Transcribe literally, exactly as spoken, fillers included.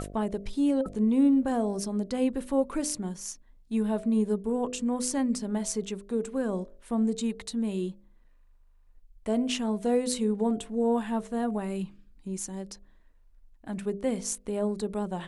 by the peal of the noon bells on the day before Christmas, you have neither brought nor sent a message of goodwill from the Duke to me. Then shall those who want war have their way, he said. And with this the elder brother